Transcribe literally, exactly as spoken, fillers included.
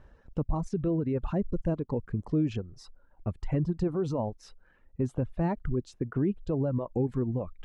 The possibility of hypothetical conclusions, of tentative results, is the fact which the Greek dilemma overlooked.